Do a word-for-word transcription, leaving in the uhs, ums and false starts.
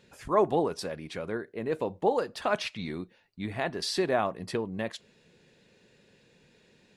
throw bullets at each other, and if a bullet touched you, you had to sit out until next